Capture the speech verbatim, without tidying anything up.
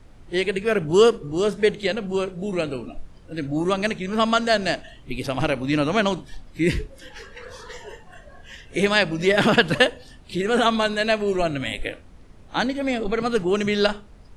ඒකට කිව්වා බුවර්ස් බෙඩ් කියන බූරුවන් දුණා. ඉතින් බූරුවන් ගැන කිසිම සම්බන්ධයක් නැහැ. ඒකේ සමහර බුදිනවා තමයි. නමුත් එහෙමයි බුදියාවට කිසිම සම්බන්ධයක් නැහැ බූරුවන් මේක. අනික මේ ඔබට මතක ගෝනි බිල්ලා